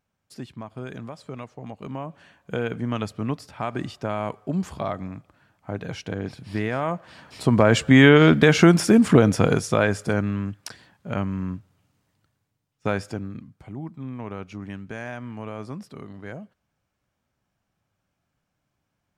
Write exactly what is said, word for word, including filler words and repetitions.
ich mache, in was für einer Form auch immer, äh, wie man das benutzt, habe ich da Umfragen halt erstellt, wer zum Beispiel der schönste Influencer ist, sei es denn ähm, sei es denn Paluten oder Julian Bam oder sonst irgendwer.